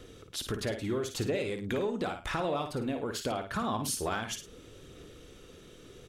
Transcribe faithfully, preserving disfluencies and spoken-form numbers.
Let's protect yours today at go dot palo alto networks dot com slash